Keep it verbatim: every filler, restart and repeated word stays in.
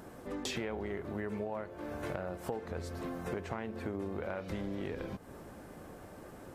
This year we, we're more uh, focused. We're trying to uh, be